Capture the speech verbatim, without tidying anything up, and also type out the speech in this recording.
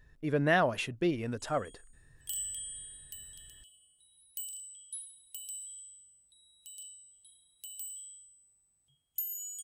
Even now I should be in the turret.